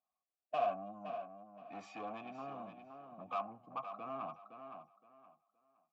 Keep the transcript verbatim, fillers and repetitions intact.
É, não, esse ano ele não, não tá muito bacana.